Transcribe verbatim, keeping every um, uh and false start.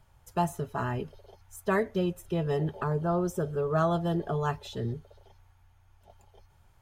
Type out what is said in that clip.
specified. Start dates given are those of the relevant election.